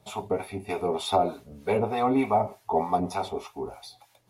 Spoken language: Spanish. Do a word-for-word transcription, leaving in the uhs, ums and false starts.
Superficie dorsal verde oliva con manchas oscuras.